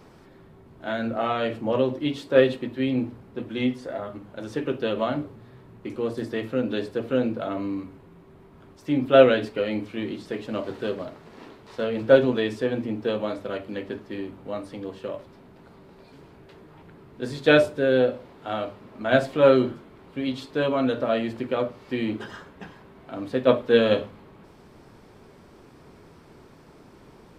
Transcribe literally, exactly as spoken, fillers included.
And I've modeled each stage between the bleeds um, as a separate turbine, because there's different, there's different um, steam flow rates going through each section of the turbine. So in total there's seventeen turbines that I connected to one single shaft. This is just the uh, mass flow through each turbine that I used to cal to um, set up the